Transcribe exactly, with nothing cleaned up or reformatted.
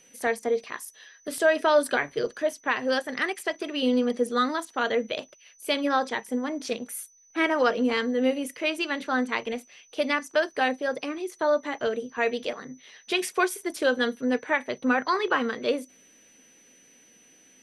star-studded cast. The story follows Garfield, Chris Pratt, who has an unexpected reunion with his long-lost father, Vic. Samuel L. Jackson won Jinx. Hannah Waddingham, the movie's crazy vengeful antagonist, kidnaps both Garfield and his fellow pet Odie, Harvey Gillen. Jinx forces the two of them from their perfect, marred only by Mondays,